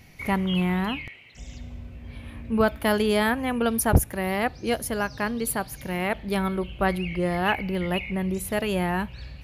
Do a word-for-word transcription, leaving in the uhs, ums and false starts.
ikannya. Buat kalian yang belum subscribe, yuk silakan di subscribe. Jangan lupa juga di like dan di share ya.